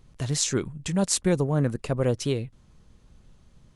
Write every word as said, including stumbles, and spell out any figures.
That is true. Do not spare the wine of the cabaretier.